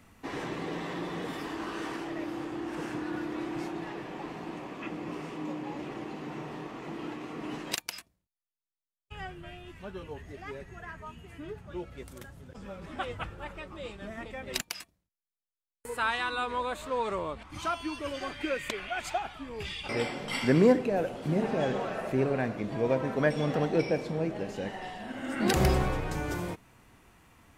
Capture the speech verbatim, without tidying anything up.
Nagyon lóképűek. Lóképűek. Neked még nem? Szálljál le a magas lóról! Csapjunk a lovak közé! Ne csapjunk! De miért kell, miért kell fél óránként hívogatni, akkor megmondtam, hogy öt perc múlva itt leszek?